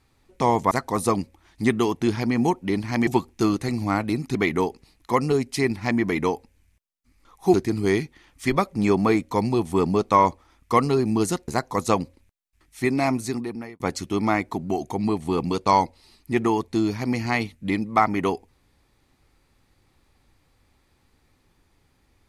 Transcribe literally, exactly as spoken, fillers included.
to và rác có dông, nhiệt độ từ hai mươi mốt đến hai mươi, vực từ Thanh Hóa đến Thừa Thiên Huế độ, có nơi trên hai mươi bảy độ. Khu Thừa Thiên Huế, phía Bắc nhiều mây, có mưa vừa mưa to, có nơi mưa rất rác có dông. Phía Nam riêng đêm nay và chiều tối mai cục bộ có mưa vừa mưa to, nhiệt độ từ hai mươi hai đến ba mươi độ.